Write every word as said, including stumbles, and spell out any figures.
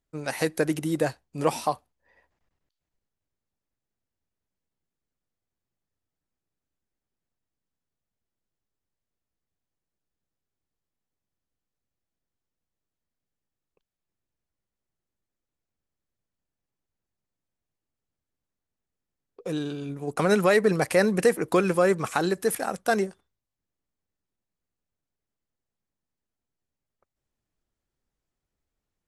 الحتة دي جديدة نروحها. ال... وكمان الفايب المكان بتفرق، كل فايب محل بتفرق على التانية.